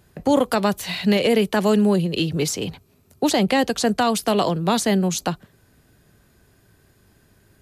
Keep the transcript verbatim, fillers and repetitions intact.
purkavat ne eri tavoin muihin ihmisiin. Usein käytöksen taustalla on masennusta,